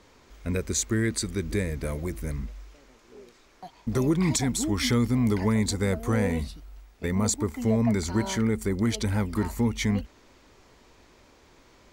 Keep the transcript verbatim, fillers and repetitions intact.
and that the spirits of the dead are with them. The wooden tips will show them the way to their prey. They must perform this ritual if they wish to have good fortune